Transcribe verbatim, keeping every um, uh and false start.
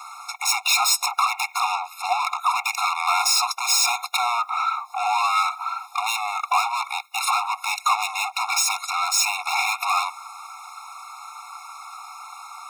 Is it just a critical thought, a critical mass of the sector, or I mean, I would be, if I would be coming into the sector and seeing the headline,